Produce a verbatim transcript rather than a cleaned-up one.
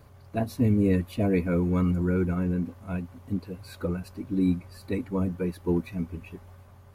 That same year, Chariho won the Rhode Island Interscholastic League statewide baseball championship.